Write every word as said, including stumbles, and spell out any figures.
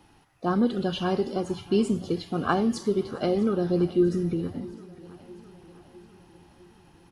Damit unterscheidet er sich wesentlich von allen spirituellen oder religiösen Lehren.